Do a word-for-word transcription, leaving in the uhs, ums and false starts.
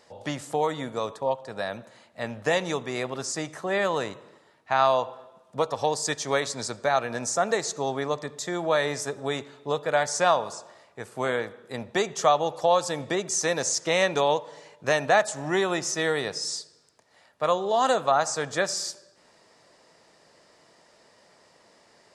before you go talk to them, and then you'll be able to see clearly how what the whole situation is about. And in Sunday school, we looked at two ways that we look at ourselves. If we're in big trouble, causing big sin, a scandal, then that's really serious. But a lot of us are just